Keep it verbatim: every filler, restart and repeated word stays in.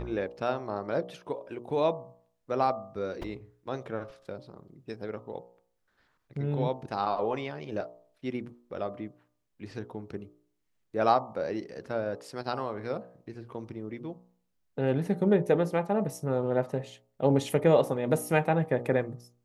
اللي لعبتها ما ما لعبتش كو... الكواب. بلعب ايه ماينكرافت مثلا، دي تعتبرها كواب. لكن امم. كواب بتعاوني يعني لا. في ريبو، بلعب ريبو، ليتل كومباني. دي العاب تا- سمعت عنهم قبل كده، ليتل كومباني وريبو. آه لسه كومباني تقريبا سمعت عنها، بس ما ما لعبتهاش او مش فاكرها اصلا يعني، بس سمعت عنها ككلام بس.